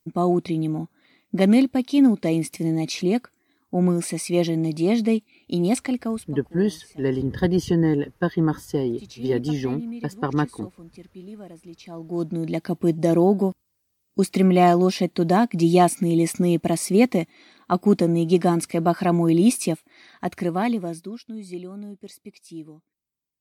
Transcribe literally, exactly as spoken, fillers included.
По-утреннему Ганель покинул таинственный ночлег, умылся свежей надеждой и несколько успокоился. De plus, la ligne traditionnelle Paris-Marseille via Dijon passe par Mâcon. Он терпеливо различал годную для копыт дорогу, устремляя лошадь туда, где ясные лесные просветы, окутанные гигантской бахромой листьев, открывали воздушную зеленую перспективу.